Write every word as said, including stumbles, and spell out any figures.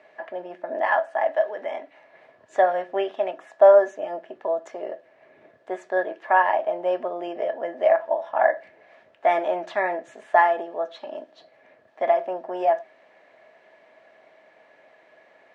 not going to be from the outside, but within. So if we can expose young people to disability pride and they believe it with their whole heart, then in turn society will change. But I think we have